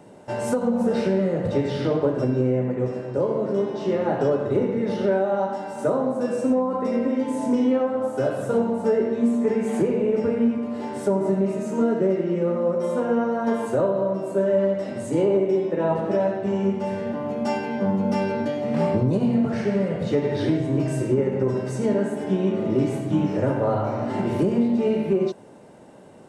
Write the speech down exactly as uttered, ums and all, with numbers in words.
Солнце шепчет шепот внемлю, то журча, то дребезжа. Солнце смотрит и смеется, солнце искры серебрит. Солнце месяц лагорется, солнце зелень трав кропит. Небо шепчет к жизни, к свету, все ростки, листки, трава. Верьте в вечность.